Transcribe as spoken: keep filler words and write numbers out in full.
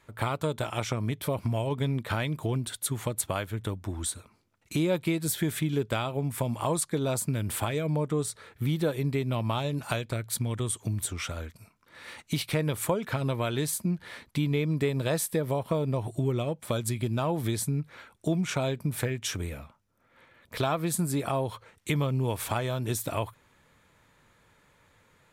verkaterte Aschermittwochmorgen kein Grund zu verzweifelter Buße. Eher geht es für viele darum, vom ausgelassenen Feiermodus wieder in den normalen Alltagsmodus umzuschalten. Ich kenne Vollkarnevalisten, die nehmen den Rest der Woche noch Urlaub, weil sie genau wissen, umschalten fällt schwer. Klar wissen sie auch, immer nur feiern ist auch